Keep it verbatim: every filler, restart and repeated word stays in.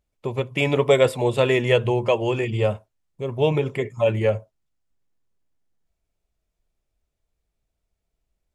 तो फिर तीन रुपए का समोसा ले लिया, दो का वो ले लिया, फिर वो मिलके खा लिया।